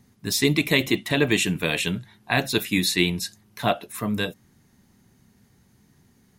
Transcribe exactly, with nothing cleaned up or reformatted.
The syndicated television version adds a few scenes cut from the